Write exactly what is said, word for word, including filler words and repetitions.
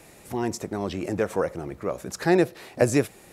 finds technology and therefore economic growth. It's kind of as if